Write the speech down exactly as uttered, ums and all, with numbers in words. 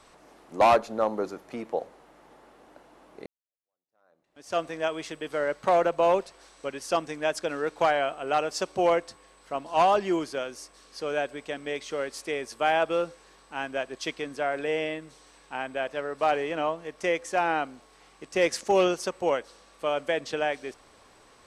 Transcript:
large numbers of people. It's something that we should be very proud about, but it's something that's going to require a lot of support from all users so that we can make sure it stays viable and that the chickens are laying and that everybody, you know, it takes, um, it takes full support for a venture like this.